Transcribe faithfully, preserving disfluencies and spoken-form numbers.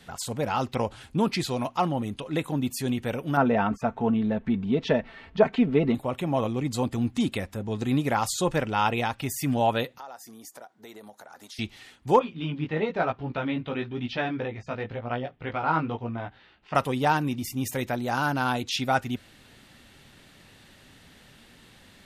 Peraltro non ci sono al momento le condizioni per un'alleanza con il P D e c'è già chi vede in qualche modo all'orizzonte un ticket Boldrini-Grasso per l'area che si muove alla sinistra dei democratici. Voi li inviterete all'appuntamento del due dicembre che state prepara- preparando con Fratoianni di Sinistra Italiana e Civati di